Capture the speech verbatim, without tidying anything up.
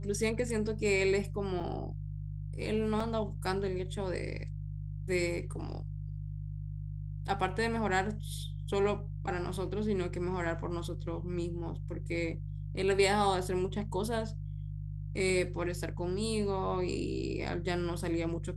inclusive que siento que él es como, él no anda buscando el hecho de, de como, aparte de mejorar solo para nosotros, sino que mejorar por nosotros mismos, porque él había dejado de hacer muchas cosas eh, por estar conmigo y ya no salía mucho